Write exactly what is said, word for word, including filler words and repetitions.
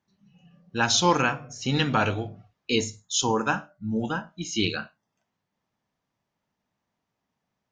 La zorra, sin embargo, es sorda, muda y ciega.